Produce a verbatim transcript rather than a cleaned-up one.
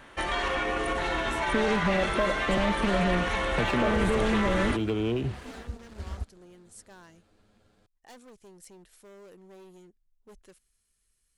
सिर है पर आँख नहीं, कंधे हैं। Loftily in the sky. Everything seemed full and radiant with the